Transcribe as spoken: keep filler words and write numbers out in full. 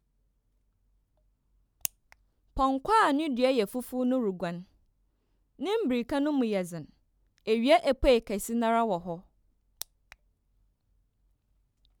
Pɔnkɔ a ne dua yɛ fufuw no reguan. Ne mbirika no mu yɛ dzen. Ewia epue kɛse no ara wɔ hɔ.